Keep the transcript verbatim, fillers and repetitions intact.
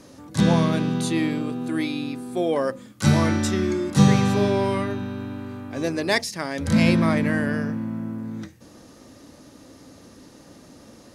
One, two, three, four. One, two, three, four. And then the next time, A minor.